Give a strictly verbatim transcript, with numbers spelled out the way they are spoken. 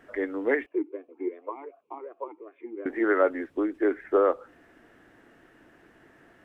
că numește pentire mari, are patru mașini la dispoziție să